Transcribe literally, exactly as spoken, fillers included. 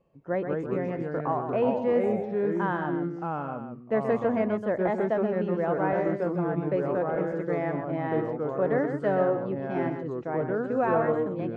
Great, Great experience, experience for all ages. ages. Um, um, their social um, handles are S W B Rail Riders on Facebook, Instagram, and Twitter. So you can just drive two hours from Yankee